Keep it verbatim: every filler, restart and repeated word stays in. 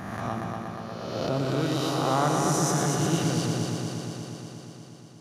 Dann würde ich sagen,